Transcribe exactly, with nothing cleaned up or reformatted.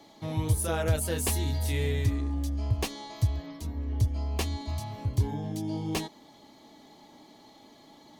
Sarasa City.